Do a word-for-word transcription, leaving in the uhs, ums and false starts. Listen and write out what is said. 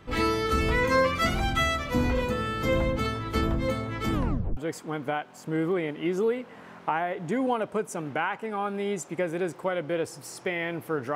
Projects went that smoothly and easily. I do want to put some backing on these because it is quite a bit of span for driving.